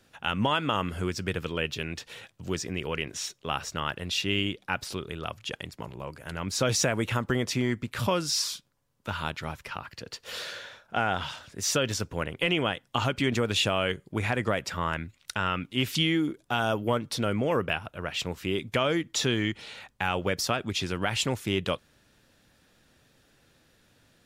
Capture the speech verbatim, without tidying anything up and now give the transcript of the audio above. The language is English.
Uh, my mum, who is a bit of a legend, was in the audience last night and she absolutely loved Jane's monologue. And I'm so sad we can't bring it to you because the hard drive carked it. Uh, it's so disappointing. Anyway, I hope you enjoy the show. We had a great time. Um, if you uh, want to know more about Irrational Fear, go to our website, which is irrational fear dot com.